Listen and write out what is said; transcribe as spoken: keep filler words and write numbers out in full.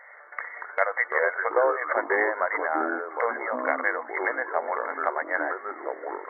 Garotito, el soldado de Frente Marina Antonio Carrero Jiménez ha muerto esta mañana.